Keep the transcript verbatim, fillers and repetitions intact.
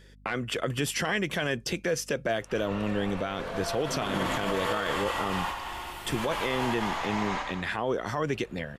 I'm I'm just trying to kind of take that step back that I'm wondering about this whole time and kind of be like, all right, well, um, to what end and and and how how are they getting there?